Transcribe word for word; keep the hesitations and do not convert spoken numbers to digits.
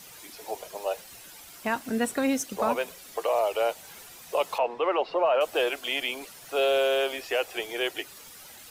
de som kommer gjennom der. Ja, men det skal vi huske på. Vi, for da er det, da kan det vel også være at dere blir ringt uh, hvis jeg trenger øyeblikk.